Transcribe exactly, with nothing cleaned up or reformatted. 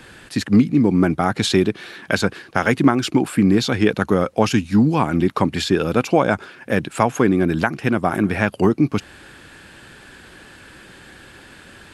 minimum, man bare kan sætte. Altså, der er rigtig mange små finesser her, der gør også juraen lidt kompliceret. Og der tror jeg, at fagforeningerne langt hen ad vejen vil have ryggen på